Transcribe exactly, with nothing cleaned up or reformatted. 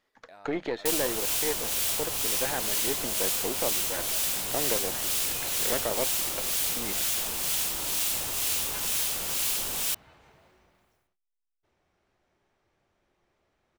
Kõige selle juures seetakse sportini tähemängi esindajaid ka usaldusväärsed, kangelaslikud ja väga vastutavad inimesed.